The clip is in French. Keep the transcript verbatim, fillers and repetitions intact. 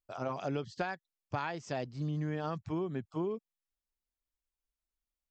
Alors, à l'obstacle, pareil, ça a diminué un peu, mais peu.